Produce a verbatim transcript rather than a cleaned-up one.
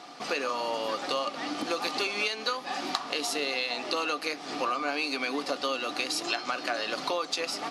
Pero todo lo que estoy viendo es en eh, todo lo que es, por lo menos a mí que me gusta todo lo que es las marcas de los coches.